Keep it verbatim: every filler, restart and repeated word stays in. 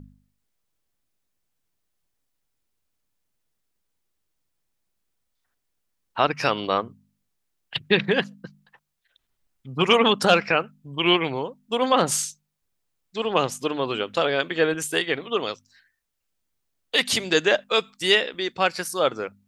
Tarkan'dan durur mu Tarkan? Durur mu? Durmaz. Durmaz. Durmaz hocam. Tarkan bir kere listeye geldi mi durmaz. Ekim'de de Öp diye bir parçası vardı.